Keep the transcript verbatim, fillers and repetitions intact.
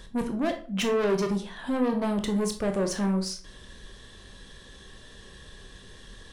With what joy did he hurry now to his brother's house!